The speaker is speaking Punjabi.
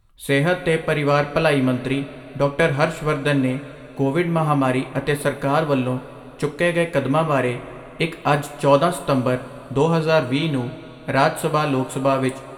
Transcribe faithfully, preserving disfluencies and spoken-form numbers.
ਸਿਹਤ ਤੇ ਪਰਿਵਾਰ ਭਲਾਈ ਮੰਤਰੀ ਡਾਕਟਰ ਹਰਸ਼ ਵਰਧਨ ਨੇ ਕੋਵਿਡ ਮਹਾਮਾਰੀ ਅਤੇ ਸਰਕਾਰ ਵੱਲੋਂ ਚੁੱਕੇ ਗਏ ਕਦਮਾਂ ਬਾਰੇ ਇੱਕ ਅੱਜ ਚੌਦਾਂ ਸਤੰਬਰ ਦੋ ਹਜ਼ਾਰ ਵੀਹ ਨੂੰ ਰਾਜ ਸਭਾ ਲੋਕ ਸਭਾ ਵਿੱਚ